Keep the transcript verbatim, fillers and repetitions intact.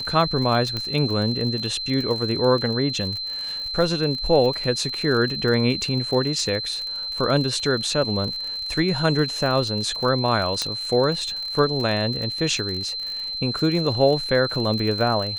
compromise with England in the dispute over the Oregon region. President Polk had secured, during eighteen forty-six, for undisturbed settlement, three hundred thousand square miles of forest, fertile land, and fisheries, including the whole fair Columbia Valley.